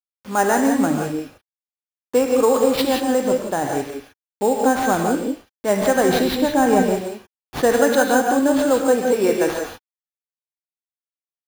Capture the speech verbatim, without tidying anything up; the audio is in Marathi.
मला नाही माहीत. ते क्रोएशियातले भक्त आहेत. हो का स्वामी? त्यांचं वैशिष्ट्य काय आहे? सर्व जगातूनच लोक इथे येत असतात.